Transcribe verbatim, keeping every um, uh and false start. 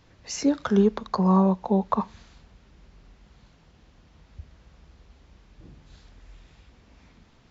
все клипы клава кока